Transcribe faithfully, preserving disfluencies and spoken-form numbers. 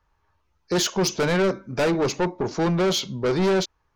És costanera d'aigües poc profundes, badies.